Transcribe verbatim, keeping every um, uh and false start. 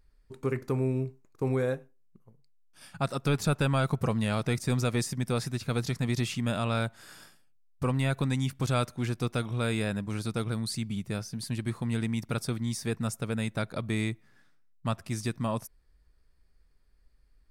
podpory k tomu, k tomu je. A, a to je třeba téma jako pro mě, jo? Tady chci jenom zavěsit, my to asi teďka ve třech nevyřešíme, ale pro mě jako není v pořádku, že to takhle je, nebo že to takhle musí být. Já si myslím, že bychom měli mít pracovní svět nastavený tak, aby matky s dětma od